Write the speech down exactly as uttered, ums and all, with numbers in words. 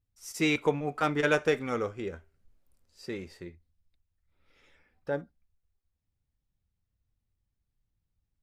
Sí, cómo cambia la tecnología. Sí, sí. Tam-